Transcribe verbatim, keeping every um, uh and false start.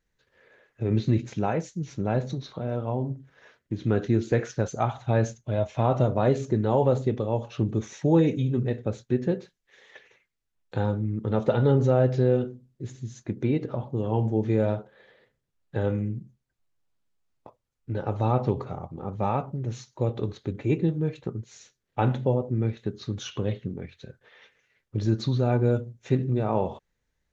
Wir müssen nichts leisten, es ist ein leistungsfreier Raum. Wie es in Matthäus sechs, Vers acht heißt, euer Vater weiß genau, was ihr braucht, schon bevor ihr ihn um etwas bittet. Ähm, und auf der anderen Seite ist dieses Gebet auch ein Raum, wo wir ähm, eine Erwartung haben. Erwarten, dass Gott uns begegnen möchte, uns antworten möchte, zu uns sprechen möchte. Und diese Zusage finden wir auch